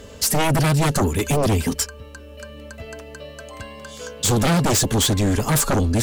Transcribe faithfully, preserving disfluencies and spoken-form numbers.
Stel de radiatoren inregelt. Zodra deze procedure afgerond is,